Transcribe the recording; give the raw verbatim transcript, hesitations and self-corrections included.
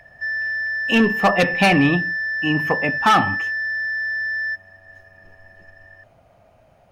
In for a penny, in for a pound.